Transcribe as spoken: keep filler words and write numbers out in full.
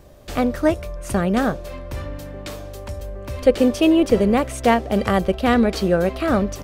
and click Sign Up. To continue to the next step and add the camera to your account,